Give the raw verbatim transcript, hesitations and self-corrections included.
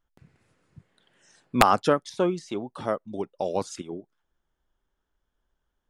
麻雀雖小，卻沒我小